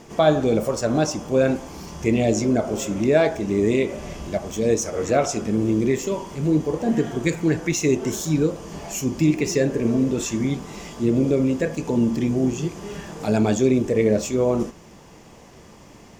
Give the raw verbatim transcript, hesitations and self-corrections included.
respaldo de las Fuerzas Armadas y puedan tener allí una posibilidad que le dé la posibilidad de desarrollarse y tener un ingreso, es muy importante porque es una especie de tejido sutil que sea entre el mundo civil y el mundo militar que contribuye a la mayor integración.